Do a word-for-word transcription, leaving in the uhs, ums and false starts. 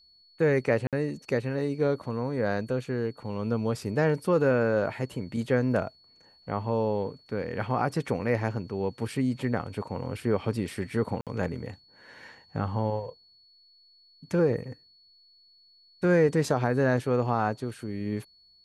对，改成了改成了一个恐龙园，都是恐龙的模型，但是做的还挺逼真的。然后对，然后而且种类还很多，不是一只两只恐龙，是有好几十只恐龙在里面。然后对对对，小孩子来说的话，就属于